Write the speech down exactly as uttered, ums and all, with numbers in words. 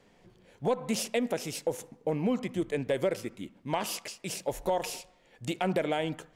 What this emphasis of, on multitude and diversity masks is, of course, the underlying